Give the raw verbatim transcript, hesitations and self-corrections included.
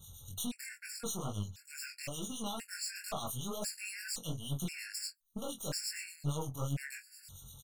eleven. eighty-nine of U S and U K. Make a no-brainer.